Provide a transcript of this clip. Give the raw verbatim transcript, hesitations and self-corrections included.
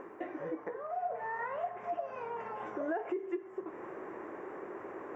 Look at this.